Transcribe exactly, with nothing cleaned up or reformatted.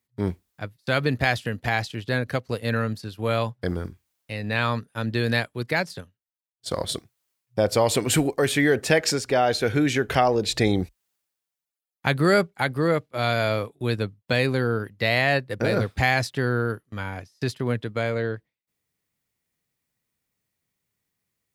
Mm. I've, so I've been pastoring pastors, done a couple of interims as well. Amen. And now I'm, I'm doing that with Godstone. That's awesome. That's awesome. So, so you're a Texas guy. So who's your college team? I grew up. I grew up uh, with a Baylor dad, a Baylor uh. pastor. My sister went to Baylor.